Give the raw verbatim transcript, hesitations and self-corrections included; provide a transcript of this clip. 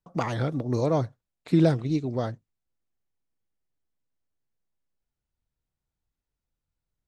bài hết một nửa rồi. Khi làm cái gì cũng vậy.